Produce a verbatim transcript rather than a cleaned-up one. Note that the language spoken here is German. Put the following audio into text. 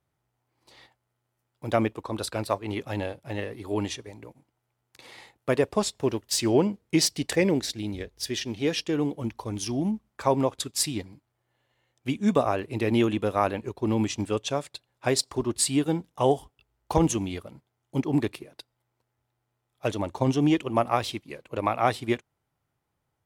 Und damit bekommt das Ganze auch eine, eine ironische Wendung. Bei der Postproduktion ist die Trennungslinie zwischen Herstellung und Konsum kaum noch zu ziehen. Wie überall in der neoliberalen ökonomischen Wirtschaft heißt Produzieren auch konsumieren und umgekehrt. Also man konsumiert und man archiviert oder man archiviert